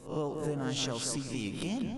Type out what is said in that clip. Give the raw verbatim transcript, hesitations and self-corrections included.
Well, then I shall see thee again.